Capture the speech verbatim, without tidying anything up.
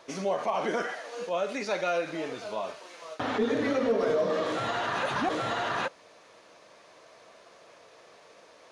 He's more popular. Well, at least I gotta be in this vlog. Filipino po kayo?